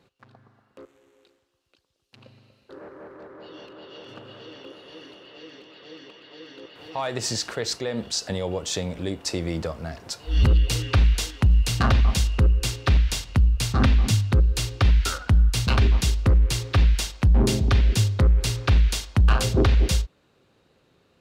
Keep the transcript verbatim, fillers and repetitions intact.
Hi, this is Chris Glimps and you're watching Loop T V dot net.